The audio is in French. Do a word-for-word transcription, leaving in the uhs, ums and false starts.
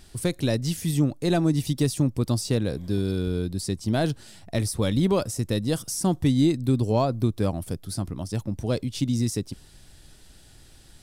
au fait que la diffusion et la modification potentielle de, de cette image, elle soit libre, c'est-à-dire sans payer de droits d'auteur en fait, tout simplement. C'est-à-dire qu'on pourrait utiliser cette image.